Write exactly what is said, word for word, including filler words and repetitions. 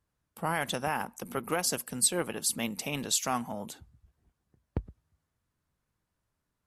Prior to that, the Progressive Conservatives maintained a stronghold.